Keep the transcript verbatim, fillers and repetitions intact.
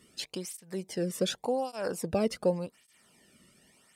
сидить Сашко з батьком